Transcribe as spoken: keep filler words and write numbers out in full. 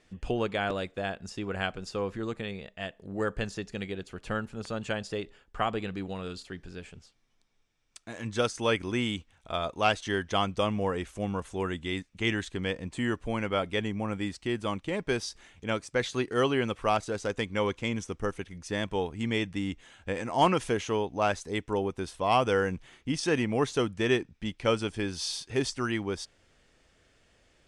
pull a guy like that and see what happens. So if you're looking at where Penn State's going to get its return from the Sunshine State, probably going to be one of those three positions. And just like Lee, uh, last year, John Dunmore, a former Florida Gators commit, and to your point about getting one of these kids on campus, you know, especially earlier in the process, I think Noah Cain is the perfect example. He made the an unofficial last April with his father, and he said he more so did it because of his history with